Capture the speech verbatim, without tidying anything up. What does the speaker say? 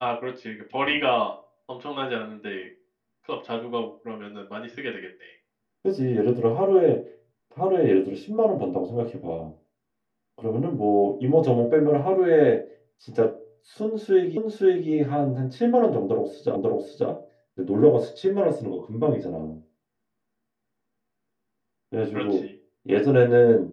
아, 그렇지. 그 벌이가 엄청나지 않은데 클럽 자주 가고 그러면은 많이 쓰게 되겠네. 그지? 예를 들어 하루에 하루에 예를 들어 십만 원 번다고 생각해봐. 그러면은 뭐 이모저모 빼면 하루에 진짜 순수익이 순수익이 한 한 칠만 원 정도라고 쓰자. 정도라고 쓰자. 근데 놀러 가서 칠만 원 쓰는 거 금방이잖아. 그래가지고 그렇지. 예전에는